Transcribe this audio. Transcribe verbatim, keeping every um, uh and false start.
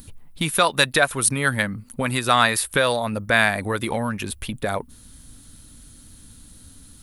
He felt that death was near him when his eyes fell on the bag where the oranges peeped out.